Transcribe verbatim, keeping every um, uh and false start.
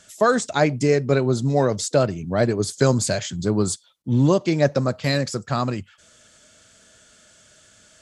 First I did, but it was more of studying, right? It was film sessions. It was looking at the mechanics of comedy.